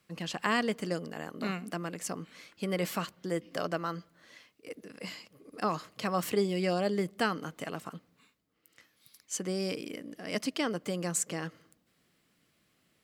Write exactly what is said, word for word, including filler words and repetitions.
man kanske är lite lugnare ändå. Mm. Där man liksom hinner ifatt lite och där man ja, kan vara fri och göra lite annat i alla fall. Så det är, jag tycker ändå att det är en ganska